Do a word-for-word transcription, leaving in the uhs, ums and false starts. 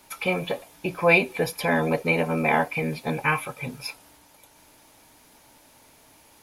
came to equate this term with Native Americans and Africans.